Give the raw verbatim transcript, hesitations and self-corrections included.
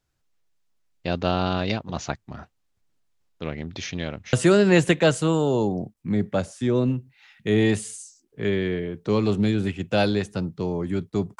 Ya da yapmasak mı? Dur bakayım düşünüyorum şu an. Pasión, en este caso, mi pasión es eh, todos los medios digitales, tanto YouTube